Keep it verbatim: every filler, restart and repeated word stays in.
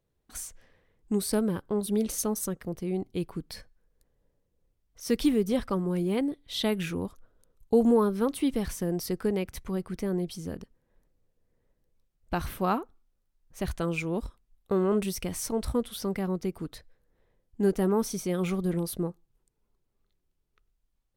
Nous sommes à onze mille cent cinquante et une écoutes. Ce qui veut dire qu'en moyenne, chaque jour, au moins vingt-huit personnes se connectent pour écouter un épisode. Parfois, certains jours, on monte jusqu'à cent trente ou cent quarante écoutes, notamment si c'est un jour de lancement.